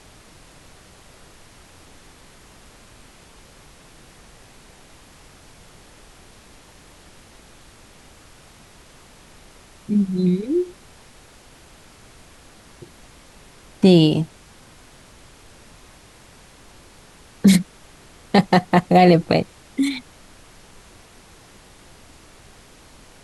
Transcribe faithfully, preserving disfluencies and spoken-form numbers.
Ujú. Sí, dale pues.